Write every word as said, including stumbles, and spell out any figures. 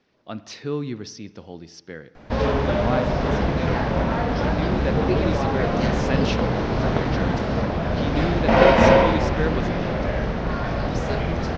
until you receive the Holy Spirit. The Bible he knew that the Holy Spirit was essential for their journey. He knew that the Holy Spirit was